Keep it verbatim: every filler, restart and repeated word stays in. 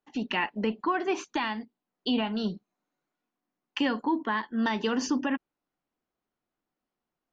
Geográfica de Kurdistán iraní, que ocupa mayor superficie.